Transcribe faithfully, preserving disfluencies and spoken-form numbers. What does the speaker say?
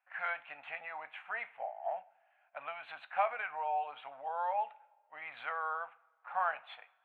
could continue its free fall and lose its coveted role as a world reserve currency.